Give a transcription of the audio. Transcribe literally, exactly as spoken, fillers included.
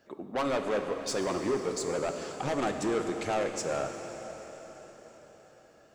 One I've read, say, one of your books or whatever, I have an idea of the character,